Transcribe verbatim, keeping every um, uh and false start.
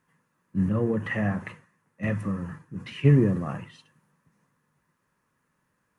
No attack ever materialized.